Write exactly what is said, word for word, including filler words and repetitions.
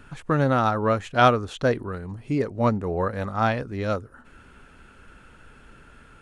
Washburn and I rushed out of the stateroom, he at one door and I at the other.